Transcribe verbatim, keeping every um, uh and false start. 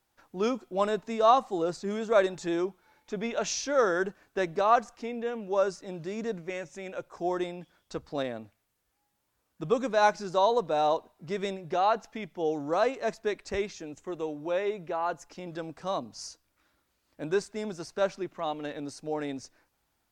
Luke wanted Theophilus, who he was writing to, to be assured that God's kingdom was indeed advancing according to plan. The book of Acts is all about giving God's people right expectations for the way God's kingdom comes. And this theme is especially prominent in this morning's